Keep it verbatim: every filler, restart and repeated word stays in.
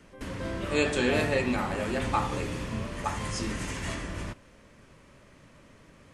佢嘅嘴咧，佢嘅牙有一百零八支。